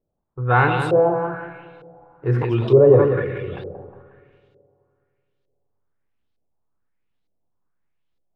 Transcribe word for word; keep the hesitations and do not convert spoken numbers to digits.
Danza, escultura y arquitectura.